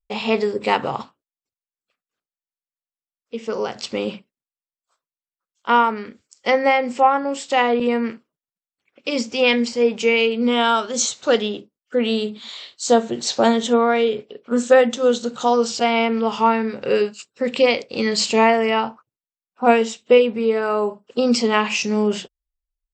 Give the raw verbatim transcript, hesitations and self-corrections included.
ahead of the Gabba. If it lets me. Um, and then final stadium is the M C G. Now, this is pretty, pretty self-explanatory. Referred to as the Coliseum, the home of cricket in Australia, hosts B B L, internationals,